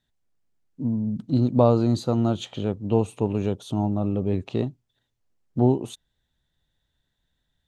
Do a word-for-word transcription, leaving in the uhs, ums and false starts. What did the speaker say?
M, i- Bazı insanlar çıkacak, dost olacaksın onlarla belki. Bu